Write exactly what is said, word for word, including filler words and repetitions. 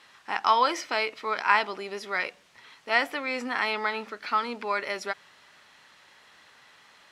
I always fight for what I believe is right. That is the reason I am running for county board as rep.